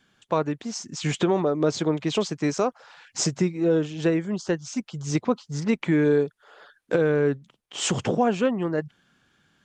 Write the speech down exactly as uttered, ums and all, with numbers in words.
Par d'épices. Justement, ma, ma seconde question, c'était ça. C'était, euh, j'avais vu une statistique qui disait quoi? Qui disait que euh, sur trois jeunes, il y en a